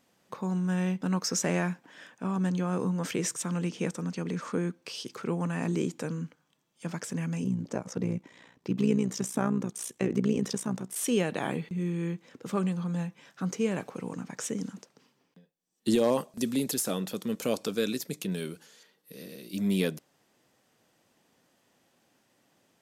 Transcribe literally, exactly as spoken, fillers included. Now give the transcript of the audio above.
Kommer man också säga, ja men jag är ung och frisk, sannolikheten att jag blir sjuk i corona är liten, jag vaccinerar mig inte. Alltså det, det, blir en intressant att, det blir intressant att se där hur befolkningen kommer hantera coronavaccinet. Ja, det blir intressant för att man pratar väldigt mycket nu eh, i med